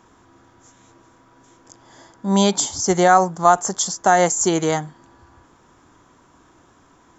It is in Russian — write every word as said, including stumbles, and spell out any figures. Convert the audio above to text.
меч сериал двадцать шестая серия